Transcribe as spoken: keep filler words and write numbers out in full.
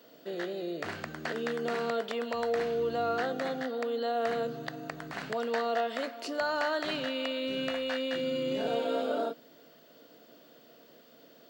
ينادي مولانا الولاد وانوار هتلالي